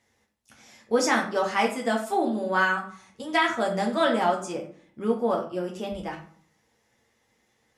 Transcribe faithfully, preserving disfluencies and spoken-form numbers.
我想有孩子的父母啊，应该很能够了解，如果有一天你的